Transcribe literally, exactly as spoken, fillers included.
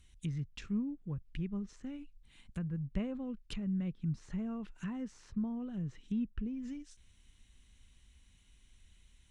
Is it true what people say, that the devil can make himself as small as he pleases?